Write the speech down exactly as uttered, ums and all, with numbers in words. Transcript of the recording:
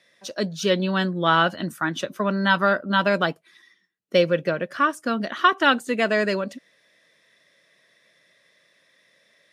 a genuine love and friendship for one another. another. Like they would go to Costco and get hot dogs together. They went to